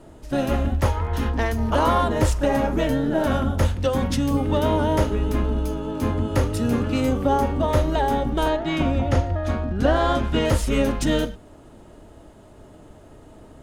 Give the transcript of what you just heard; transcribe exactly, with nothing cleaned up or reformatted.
Fair and honest, fair in love. Don't you worry to give up on love, my dear. Love is here to